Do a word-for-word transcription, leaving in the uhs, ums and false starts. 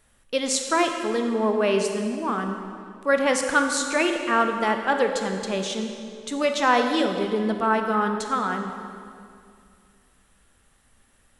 It is frightful in more ways than one, for it has come straight out of that other temptation to which I yielded in the bygone time.